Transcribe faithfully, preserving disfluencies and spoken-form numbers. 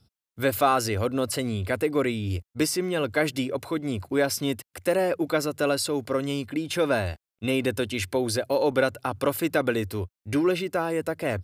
Ve fázi hodnocení kategorií by si měl každý obchodník ujasnit, které ukazatele jsou pro něj klíčové. Nejde totiž pouze o obrat a profitabilitu, důležitá je také